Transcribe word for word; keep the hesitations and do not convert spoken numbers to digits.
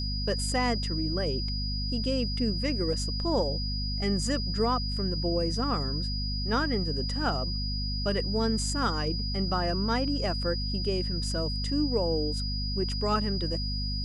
but sad to relate, he gave too vigorous a pull, and Zip dropped from the boy's arms, not into the tub, but at one side, and by a mighty effort he gave himself two rolls, which brought him to the